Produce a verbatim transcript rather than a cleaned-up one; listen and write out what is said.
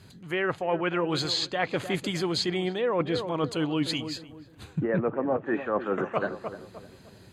verify whether it was a stack of fifties that was sitting in there or just one or two loosies? Yeah, look, I'm not too sure if it was a stack.